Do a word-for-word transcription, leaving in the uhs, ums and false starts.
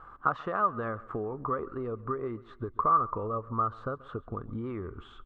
I shall therefore greatly abridge the chronicle of my subsequent years.